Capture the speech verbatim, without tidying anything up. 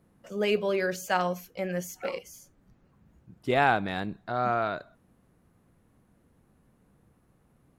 label yourself in this space? Yeah, man. Uh,